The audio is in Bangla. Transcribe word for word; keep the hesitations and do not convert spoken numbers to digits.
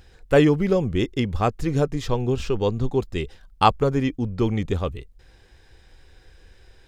তাই অবিলম্বে এই ভ্রাতৃঘাতী সংঘর্ষ বন্ধ করতে আপনাদেরই উদ্যোগ নিতে হবে